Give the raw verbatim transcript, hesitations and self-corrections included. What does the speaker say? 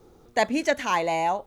แต่พี่จะถ่ายแล้ว